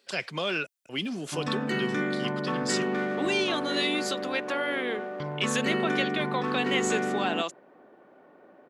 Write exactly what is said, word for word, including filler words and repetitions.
Trackmol, envoyez-nous vos photos de vous qui écoutez l'émission. Oui, on en a eu sur Twitter. Et ce n'est pas quelqu'un qu'on connaît cette fois, alors